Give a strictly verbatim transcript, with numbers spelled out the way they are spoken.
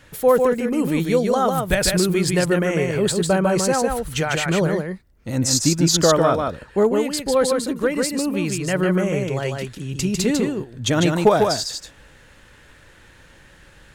four thirty Movie, you'll love Best Movies Never Made, hosted by myself, Josh Miller, and Steven Scarlatta, where we explore some of the greatest movies never made, like E T two, Johnny Quest,